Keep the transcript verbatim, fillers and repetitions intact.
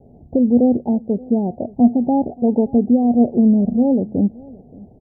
tulburări asociate. Așadar, logopădia are un rol esențial